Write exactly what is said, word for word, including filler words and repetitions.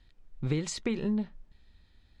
velspillende,